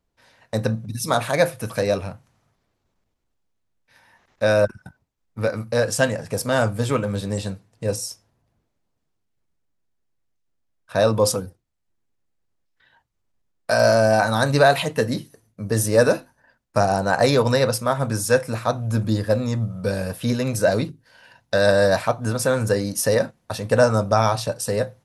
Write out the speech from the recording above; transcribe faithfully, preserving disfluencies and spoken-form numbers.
انت بتسمع الحاجه فبتتخيلها. آه ف- آه، ثانيه، كان اسمها فيجوال ايماجينيشن. يس. خيال بصري. آه انا عندي بقى الحته دي بزياده. فانا اي اغنيه بسمعها بالذات لحد بيغني بفيلينجز قوي. آه حد مثلا زي سيا، عشان كده انا بعشق سيا.